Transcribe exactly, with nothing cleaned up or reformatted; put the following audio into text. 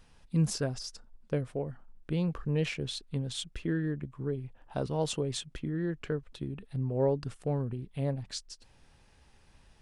Incest, therefore, being pernicious in a superior degree, has also a superior turpitude and moral deformity annexed